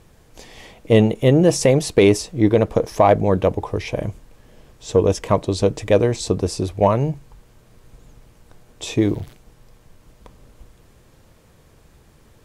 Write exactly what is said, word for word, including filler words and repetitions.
And in the same space you're gonna put five more double crochet. So let's count those out together. So this is one, two,